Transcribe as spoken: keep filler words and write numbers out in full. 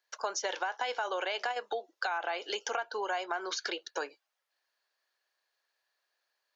konservataj valoregaj bulgaraj literaturaj manuskriptoj.